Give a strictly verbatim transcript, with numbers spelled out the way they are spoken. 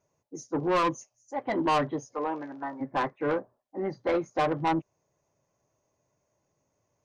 is the world's second largest aluminum manufacturer and is based out of Montreal.